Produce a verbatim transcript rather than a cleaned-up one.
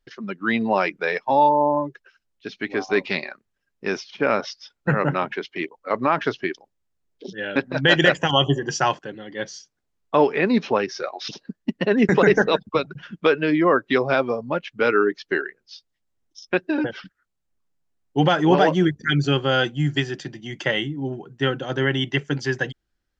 from the green light, they honk just because wow. they can. It's just, they're obnoxious people. Obnoxious people. Yeah. Maybe next time I'll visit the South then, I guess. Oh, any place else. any place else but, but New York, you'll have a much better experience. What about, what well, about you in terms of uh, you visited the U K? Are there any differences that